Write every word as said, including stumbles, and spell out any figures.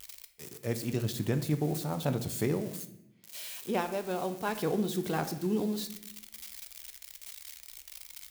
Heeft iedere student hier behoefte aan? Zijn er te veel? Of? Ja, we hebben al een paar keer onderzoek laten doen onder